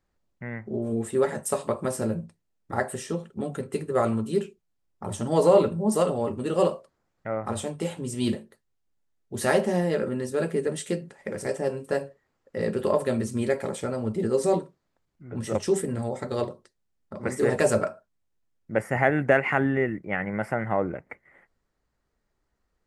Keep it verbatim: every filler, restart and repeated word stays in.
مم. وفي واحد صاحبك مثلا معاك في الشغل، ممكن تكذب على المدير علشان هو ظالم، هو ظالم، هو المدير غلط، اه. علشان تحمي زميلك. وساعتها هيبقى بالنسبة لك ده مش كده، هيبقى ساعتها ان انت آه، بتقف جنب زميلك علشان المدير ده ظالم، ومش بالظبط. هتشوف ان هو حاجة غلط. فاهم قصدي؟ بس وهكذا بقى. بس هل ده الحل ال- يعني مثلا هقول لك،